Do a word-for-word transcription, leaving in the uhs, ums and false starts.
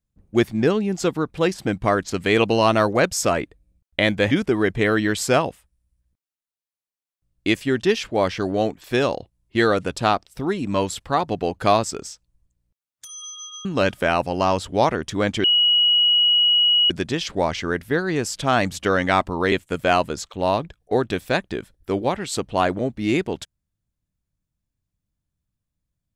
with millions of replacement parts available on our website, and then do the repair yourself. If your dishwasher won't fill, here are the top three most probable causes. The inlet valve allows water to enter the dishwasher at various times during operation. If the valve is clogged or defective, the water supply won't be able to